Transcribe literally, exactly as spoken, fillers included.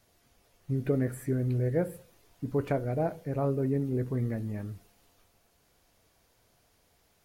Newtonek zioen legez, ipotxak gara erraldoien lepoen gainean.